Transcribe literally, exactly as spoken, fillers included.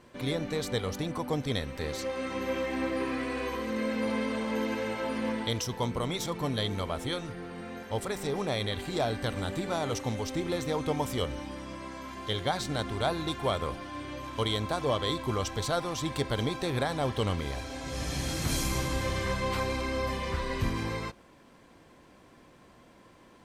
Clientes de los cinco continentes. En su compromiso con la innovación, ofrece una energía alternativa a los combustibles de automoción. El gas natural licuado, orientado a vehículos pesados y que permite gran autonomía.